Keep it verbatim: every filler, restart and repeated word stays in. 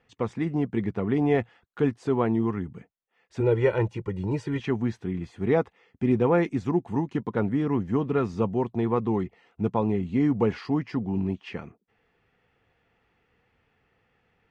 последние приготовления к кольцеванию рыбы. Сыновья Антипа Денисовича выстроились в ряд, передавая из рук в руки по конвейеру ведра с забортной водой, наполняя ею большой чугунный чан.